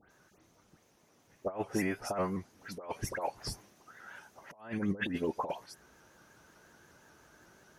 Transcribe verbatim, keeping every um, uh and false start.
Dalsey is home to Dalsey Castle, a fine and medieval castle.